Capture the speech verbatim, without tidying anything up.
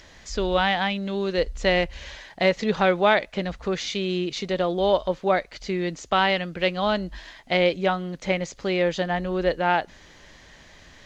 So I, I know that uh, uh, through her work, and of course she, she did a lot of work to inspire and bring on uh, young tennis players, and I know that that